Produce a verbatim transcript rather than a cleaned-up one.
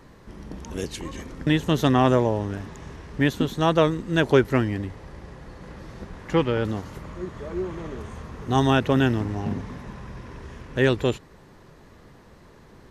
već viđeno. Nismo se nadali ovome. Mi smo se nadali nekoj promjeni. Čudo jedno. Nama je to nenormalno. A je li to